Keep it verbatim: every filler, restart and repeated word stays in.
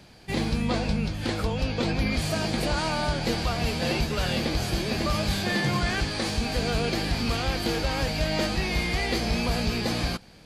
มันคงต้องมีสักทางจะไปได้ไกลสู่ต่อชีวิตเกิดมาเธอได้แค่นี้มัน